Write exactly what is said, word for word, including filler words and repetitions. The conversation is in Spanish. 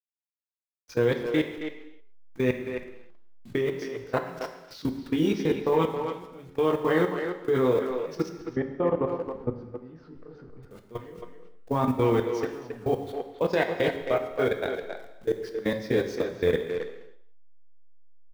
¿Sabes que de, ves, estás, sufrís en todo, todo, en todo el juego, pero esos sentimientos los, los sentís súper satisfactorios cuando vences un boss? O sea, es parte de la, de la experiencia de, de